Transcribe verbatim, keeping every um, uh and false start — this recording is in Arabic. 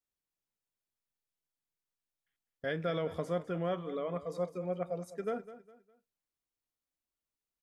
يعني انت لو خسرت مرة، لو انا خسرت مرة خلاص كده.